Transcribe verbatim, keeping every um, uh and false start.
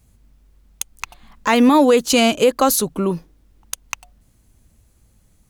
Ai ma wecɛ eka sukulu.